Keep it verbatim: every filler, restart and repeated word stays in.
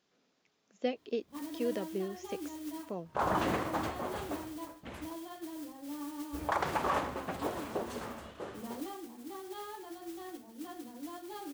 Z eight Q W six four.